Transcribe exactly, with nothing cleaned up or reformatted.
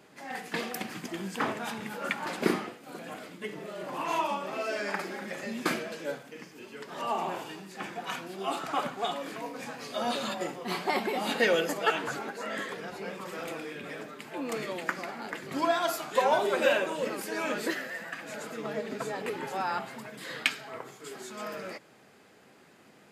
Du er så dårlig, Henrik. Seriøst. Jeg er helt rør.